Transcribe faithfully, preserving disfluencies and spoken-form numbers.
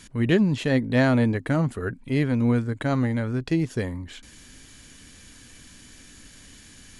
We didn't shake down into comfort, even with the coming of the tea things.